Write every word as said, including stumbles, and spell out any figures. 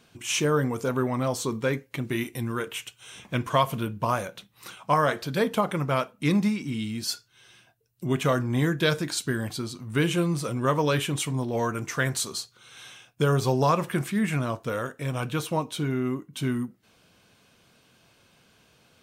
sharing with everyone else so they can be enriched and profited by it. All right, today talking about N D Es, which are near-death experiences, visions and revelations from the Lord, and trances. There is a lot of confusion out there, and I just want to, to